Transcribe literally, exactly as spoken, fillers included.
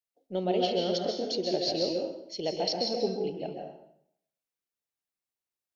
No mereix la nostra consideració si la tasca és acomplida.